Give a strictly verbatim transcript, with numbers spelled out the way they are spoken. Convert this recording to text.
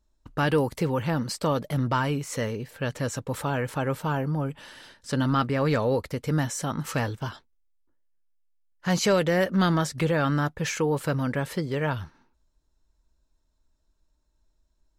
Pappa hade åkt till vår hemstad Mbaise för att hälsa på farfar och farmor, så när Mabia och jag åkte till mässan själva. Han körde mammas gröna Peugeot femhundrafyra.